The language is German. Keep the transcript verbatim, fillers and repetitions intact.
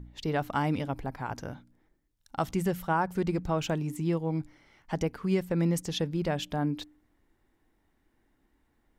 steht auf einem ihrer Plakate. Auf diese fragwürdige Pauschalisierung hat der queer-feministische Widerstand